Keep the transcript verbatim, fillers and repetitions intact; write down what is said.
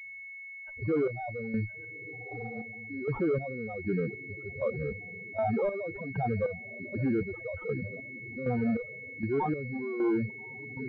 Here we have a, here we have an idea partner. Um, or like some kind of a, a heated discussion. And you don't know you